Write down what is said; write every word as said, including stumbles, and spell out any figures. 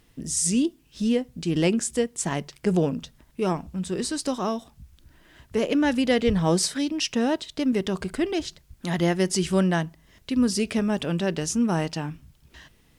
sie hier die längste Zeit gewohnt. Ja, und so ist es doch auch. Wer immer wieder den Hausfrieden stört, dem wird doch gekündigt. Ja, der wird sich wundern. Die Musik hämmert unterdessen weiter.